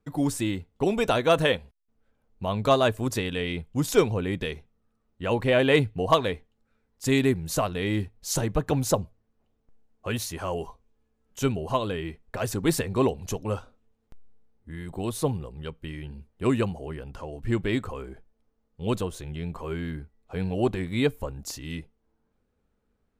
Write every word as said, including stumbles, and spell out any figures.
故事講俾大家聽，孟加拉虎謝利會傷害你哋，尤其係你毛克利，謝利唔殺你誓不甘心。係時候將毛克利介紹俾成個狼族啦。如果森林入邊有任何人投票俾佢，我就承認佢係我哋嘅一份子。